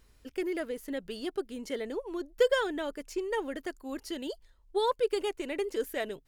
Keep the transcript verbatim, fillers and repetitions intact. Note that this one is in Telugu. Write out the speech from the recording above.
బాల్కనీలో వేసిన బియ్యపు గింజలను ముద్దుగా ఉన్న ఒక చిన్న ఉడుత కూర్చుని, ఓపికగా తినడం చూశాను.